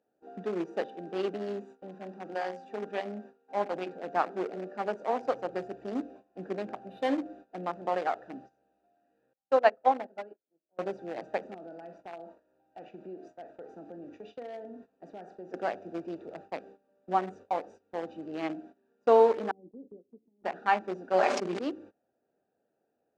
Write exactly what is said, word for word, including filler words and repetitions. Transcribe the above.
to do research in babies, infant toddlers, children, all the way to adulthood, and it covers all sorts of disciplines, including cognition and metabolic outcomes. So like all metabolic disorders, we expect some of the lifestyle attributes, like for example nutrition, as well as physical activity, to affect one's odds for G D M. So in our group, we have found that high physical activity